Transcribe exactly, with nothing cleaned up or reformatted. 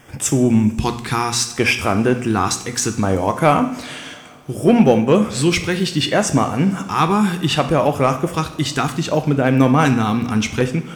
zum Podcast Gestrandet Last Exit Mallorca. Rumbombe, so spreche ich dich erstmal an, aber ich habe ja auch nachgefragt, ich darf dich auch mit deinem normalen Namen ansprechen